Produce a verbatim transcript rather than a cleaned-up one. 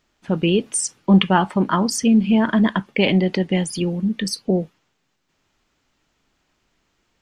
Alphabets und war vom Aussehen her eine abgeänderte Version des O.